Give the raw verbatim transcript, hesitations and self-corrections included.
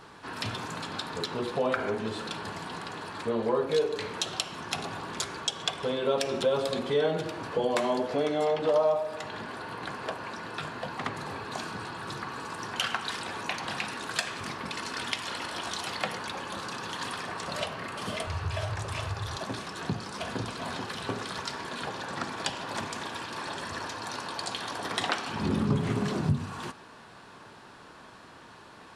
At this point, we're just going to work it, clean it up the best we can, pulling all the Klingons off.